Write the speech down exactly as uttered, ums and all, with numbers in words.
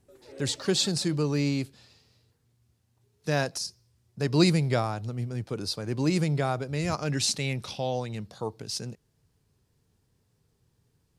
There's Christians who believe that they believe in God. Let me, let me put it this way. They believe in God, but may not understand calling and purpose. And